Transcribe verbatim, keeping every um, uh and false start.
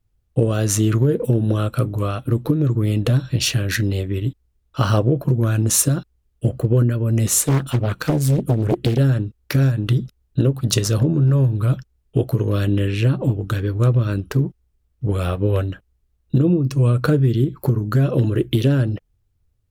owazairwe omu mwaka gwa rukumi rwenda nshanju n'ebiri ahabw'okurwanisa okubonabonesa abakazi omuri Iran kandi n'okugyezaho munonga okurwanirira obugabe bw'abantu bwa boona. N'omuntu wa kabiri kuruga omuri Iran